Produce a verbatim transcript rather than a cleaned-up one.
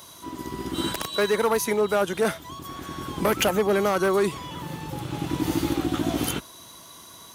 कहीं देख रहे हो भाई सिग्नल पे आ चुके हैं, बस ट्रैफिक वाले ना आ जाए कोई।